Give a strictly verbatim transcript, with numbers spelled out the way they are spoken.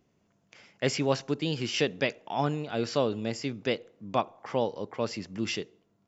as he was putting his shirt back on I saw a massive bed bug crawl across his blue shirt